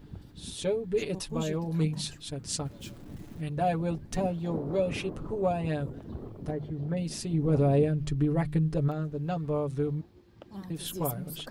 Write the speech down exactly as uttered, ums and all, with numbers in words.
So be it by all means, said Sancho, and I will tell your worship who I am, that you may see whether I am to be reckoned among the number of the squires.